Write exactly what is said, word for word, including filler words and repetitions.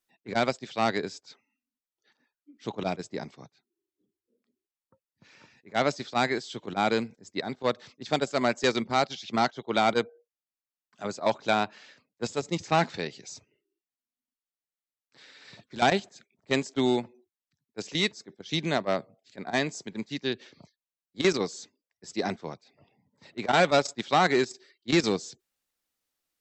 Egal, was die Frage ist, Schokolade ist die Antwort. Egal, was die Frage ist, Schokolade ist die Antwort. Ich fand das damals sehr sympathisch. Ich mag Schokolade, aber es ist auch klar, dass das nicht tragfähig ist. Vielleicht kennst du das Lied, es gibt verschiedene, aber ich kenne eins mit dem Titel Jesus ist die Antwort. Egal, was die Frage ist, Jesus